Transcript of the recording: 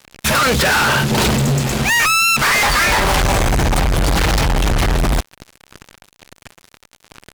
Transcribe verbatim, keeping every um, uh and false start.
Fanta!